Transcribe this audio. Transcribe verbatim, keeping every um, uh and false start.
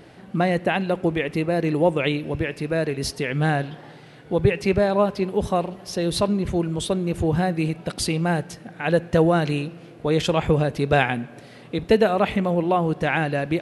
ما يتعلق باعتبار الوضع وباعتبار الاستعمال وباعتبارات أخر سيصنف المصنف هذه التقسيمات على التوالي ويشرحها تباعا. ابتدأ رحمه الله تعالى